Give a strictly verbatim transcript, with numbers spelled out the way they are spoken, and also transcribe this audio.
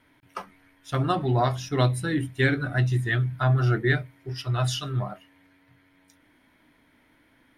Ҫавна пулах ҫуратса ӳстернӗ ачисем амӑшӗпе ушшӑнасшӑн мар.